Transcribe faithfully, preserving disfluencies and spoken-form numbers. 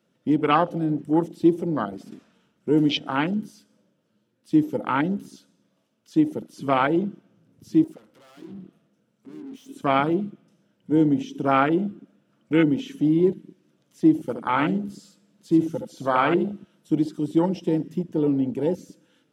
Wir beraten den Entwurf ziffernweise. Römisch eins, Ziffer eins, Ziffer zwei, Ziffer drei, Römisch zwei, Römisch drei, Römisch vier, Ziffer eins, Ziffer zwei. Zur Diskussion stehen Titel und Ingress.